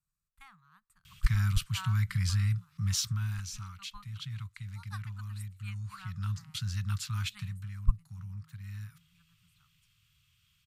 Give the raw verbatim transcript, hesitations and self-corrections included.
K rozpočtové krizi my jsme za čtyři roky vygenerovali dluh jedna, přes jedna celá čtyři bilionu korun, který je